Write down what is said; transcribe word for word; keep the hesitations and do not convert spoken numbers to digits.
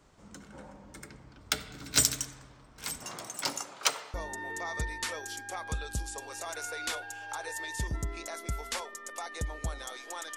Popular too, so it's hard to say no. I just made two. He asked me for four. If I give him one now, he wanna